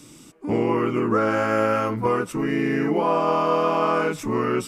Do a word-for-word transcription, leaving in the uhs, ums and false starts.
O'er the ramparts we watch were